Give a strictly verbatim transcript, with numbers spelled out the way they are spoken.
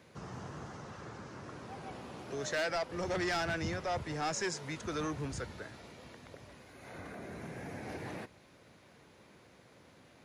तो शायद आप लोग अभी आना नहीं हो तो आप यहाँ से इस बीच को ज़रूर घूम सकते हैं।